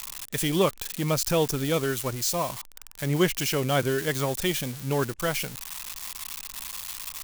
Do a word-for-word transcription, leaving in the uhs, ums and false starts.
If he looked, he must tell to the others what he saw, and he wished to show neither exaltation nor depression.